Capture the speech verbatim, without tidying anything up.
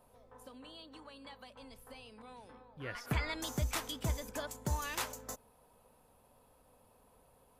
So me and you ain't never in the same room. Yes. Tell him eat the cookie cause it's good for him.